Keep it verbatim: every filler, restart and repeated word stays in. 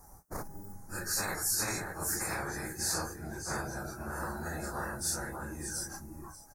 The exact shape of the cavity is self-independent on how many lamps are used.